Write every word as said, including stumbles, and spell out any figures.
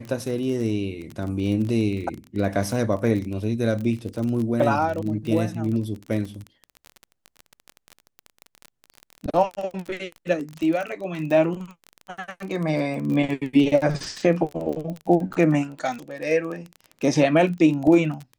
esta serie de también de La Casa de Papel. No sé si te la has visto, está muy buena y Claro, muy también tiene ese buena. mismo suspenso. No, mira, te iba a recomendar una que me, me vi hace poco que me encantó, superhéroe, que se llama El Pingüino.